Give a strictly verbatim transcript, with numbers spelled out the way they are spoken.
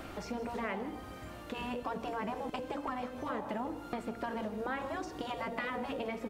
rural, que continuaremos este jueves cuatro en el sector de Los Maños y en la tarde en el sector